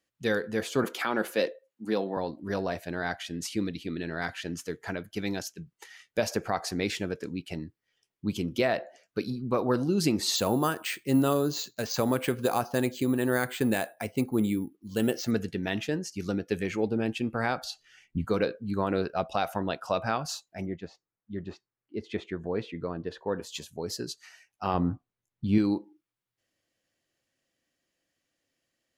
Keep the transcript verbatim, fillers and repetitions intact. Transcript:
they're, they're sort of counterfeit real world, real life interactions, human to human interactions. They're kind of giving us the best approximation of it that we can, we can get, but, but we're losing so much in those, uh, so much of the authentic human interaction that I think when you limit some of the dimensions, you limit the visual dimension, perhaps you go to, you go onto a platform like Clubhouse and you're just, you're just, it's just your voice. You go on Discord, it's just voices. Um, you,